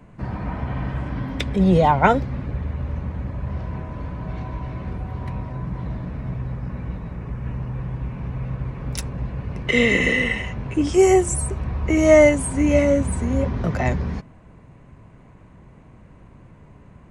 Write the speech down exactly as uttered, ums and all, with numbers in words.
Yeah. Yes, yes, yes, yes. Okay.